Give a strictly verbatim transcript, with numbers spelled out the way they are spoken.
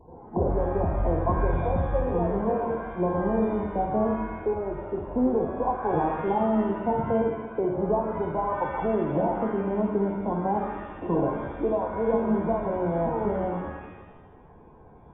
Lo que necesitas hacer es succeed or suffer. La clave en el suffer es you gotta develop a cool walk. Porque no tienes que amar. You know, you gotta develop a cool